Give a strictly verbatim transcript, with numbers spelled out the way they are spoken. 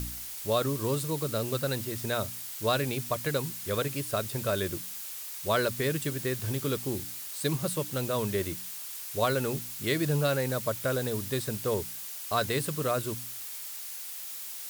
వారు రోజుకొక దొంగతనం చేసినా వారిని పట్టడం ఎవరికీ సాధ్యం కాలేదు. వాళ్ల పేరు చెబితే ధనికులకు సింహస్వప్నంగా ఉండేది. వాళ్లను ఏ విధంగానైనా పట్టాలనే ఉద్దేశంతో ఆ దేశపు రాజు